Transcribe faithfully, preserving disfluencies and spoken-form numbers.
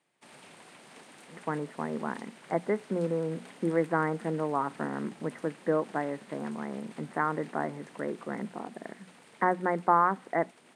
twenty twenty-one. At this meeting, he resigned from the law firm, which was built by his family and founded by his great-grandfather. As my boss at